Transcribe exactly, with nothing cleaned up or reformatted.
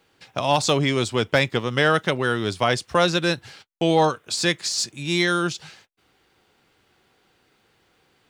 Also, he was with Bank of America, where he was vice president for six years.